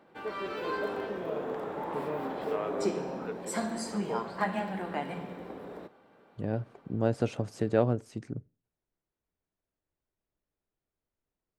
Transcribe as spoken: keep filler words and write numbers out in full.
지금 성수역 방향으로 가는 Ja, Meisterschaft zählt ja auch als Titel.